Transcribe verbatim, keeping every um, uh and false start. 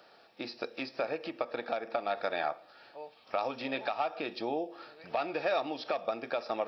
इस इस तरह की पत्रकारिता ना करें आप। राहुल जी ने कहा कि जो बंद है हम उसका बंद का समर्थन